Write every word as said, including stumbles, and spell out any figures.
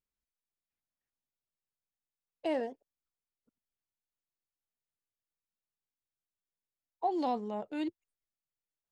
Evet. Allah Allah. Öyle